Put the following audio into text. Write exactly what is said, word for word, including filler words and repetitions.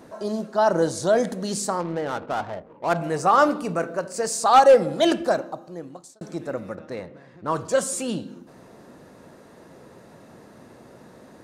इनका रिजल्ट भी सामने आता है और निजाम की बरकत से सारे मिलकर अपने मकसद की तरफ बढ़ते हैं। Now just see